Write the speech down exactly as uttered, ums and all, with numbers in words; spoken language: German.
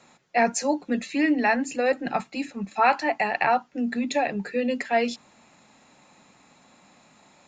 Er zog mit vielen Landsleuten auf die vom Vater ererbten Güter im Königreich